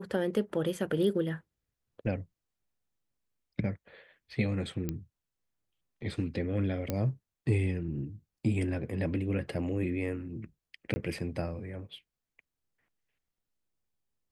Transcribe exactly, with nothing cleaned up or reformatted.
justamente por esa película. Claro, claro. Sí, bueno, es un, es un temón, la verdad. Em, y en la, en la película está muy bien representado, digamos.